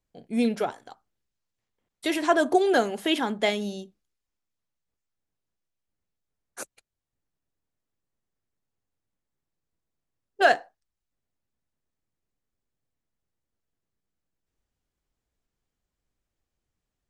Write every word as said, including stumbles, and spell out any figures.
运转的，就是它的功能非常单一。对，